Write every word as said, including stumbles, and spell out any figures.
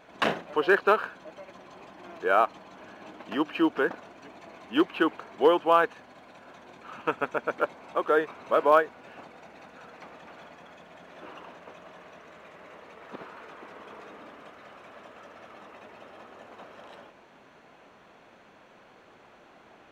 Voorzichtig. Ja. YouTube, hè. YouTube, worldwide. Oké, okay, bye bye.